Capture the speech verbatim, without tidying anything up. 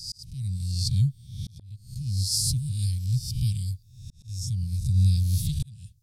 spara mig nu. Det går så längligt bara samarbeten när vi fick det.